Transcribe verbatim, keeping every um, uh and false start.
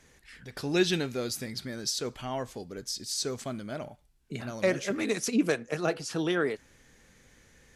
the collision of those things, man, is so powerful, but it's it's so fundamental. Yeah, and I mean, it's even like it's hilarious.